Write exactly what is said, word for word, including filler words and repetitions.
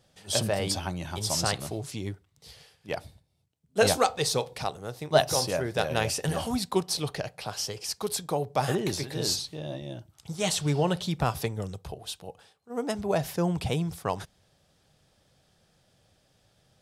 Something of a to hang your hat insightful on, view. Yeah. Let's yeah. wrap this up, Callum. I think we've Let's, gone yeah, through that yeah, nice. Yeah, and yeah. it's always good to look at a classic. It's good to go back. It is, because, it is. Yeah, yeah. Yes, we want to keep our finger on the pulse, but remember where film came from.